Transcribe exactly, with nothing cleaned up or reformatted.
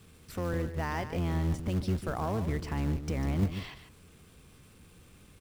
for that, and thank you for all of your time, Darren.